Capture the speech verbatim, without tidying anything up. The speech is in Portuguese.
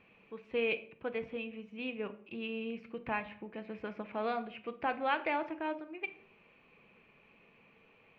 Você poder ser invisível e escutar, tipo, o que as pessoas estão falando. Tipo, tá do lado dela, só que elas não me veem.